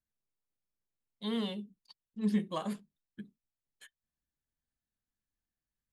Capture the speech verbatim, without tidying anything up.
Hum. Lá.